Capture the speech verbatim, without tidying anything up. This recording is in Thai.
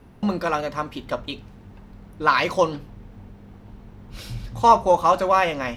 มึงกำลังจะทำผิดกับอีกหลายคนครอบครัวเขาจะว่ายังไง